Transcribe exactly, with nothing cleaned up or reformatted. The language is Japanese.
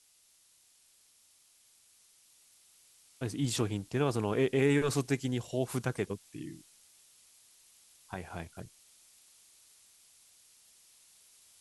あれですいい商品っていうのは、その、え栄養素的に豊富だけどっていう。はいはいはい。